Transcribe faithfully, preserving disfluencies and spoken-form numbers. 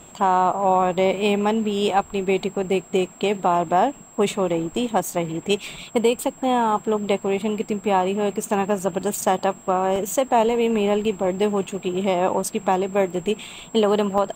था और एमन भी अपनी बेटी को देख देख के बार बार खुश हो रही थी, हंस रही थी। ये देख सकते हैं आप लोग डेकोरेशन कितनी प्यारी है, किस तरह का ज़बरदस्त सेटअप हुआ है। इससे पहले भी मीरल की बर्थडे हो चुकी है, उसकी पहले बर्थडे थी। इन लोगों ने बहुत